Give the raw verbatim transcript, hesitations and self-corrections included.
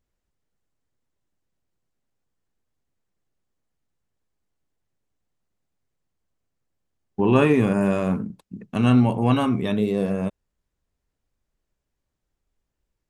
والله آه، انا الم... وانا يعني